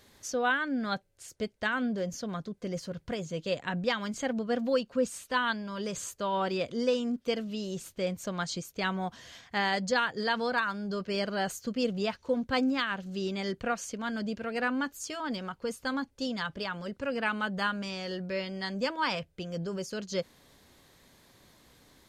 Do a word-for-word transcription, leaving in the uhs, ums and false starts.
anno, aspettando insomma tutte le sorprese che abbiamo in serbo per voi quest'anno, le storie, le interviste, insomma ci stiamo eh, già lavorando per stupirvi e accompagnarvi nel prossimo anno di programmazione, ma questa mattina apriamo il programma da Melbourne, andiamo a Epping dove sorge